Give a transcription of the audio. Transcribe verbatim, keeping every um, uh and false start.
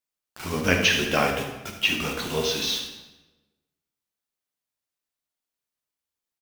who eventually died of tuberculosis.